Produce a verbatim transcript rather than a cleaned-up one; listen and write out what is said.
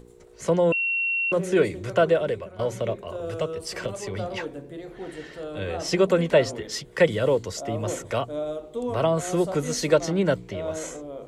その強い豚であればなおさら、あ、豚って力強いんや、えー、仕事に対してしっかりやろうとしていますがバランスを崩しがちになっています。